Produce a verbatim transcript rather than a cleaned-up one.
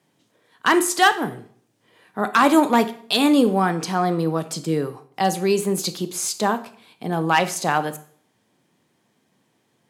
I'm stubborn, or I don't like anyone telling me what to do, as reasons to keep stuck in a lifestyle that's